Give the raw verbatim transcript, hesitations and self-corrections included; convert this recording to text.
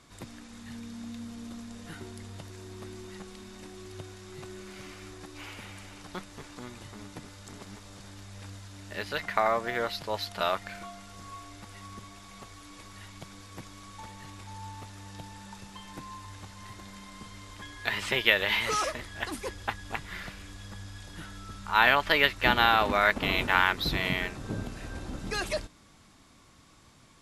Is the car over here still stuck? I think it is. I don't think it's gonna work anytime soon.